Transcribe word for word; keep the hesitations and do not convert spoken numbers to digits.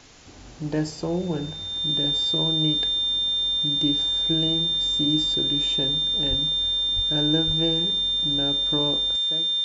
Desowen, Desonide, Difflam C solution, and Aleve Naproxen